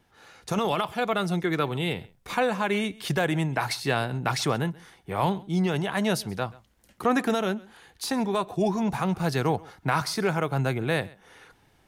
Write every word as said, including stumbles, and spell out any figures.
저는 워낙 활발한 성격이다 보니 팔할이 기다림인 낚시한, 낚시와는 영 인연이 아니었습니다. 그런데 그날은 친구가 고흥방파제로 낚시를 하러 간다길래